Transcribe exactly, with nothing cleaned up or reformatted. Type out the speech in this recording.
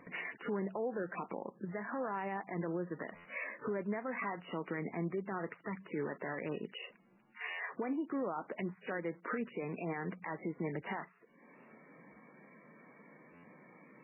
to an older couple, Zechariah and Elizabeth, who had never had children and did not expect to at their age. When he grew up and started preaching and, as his name attests,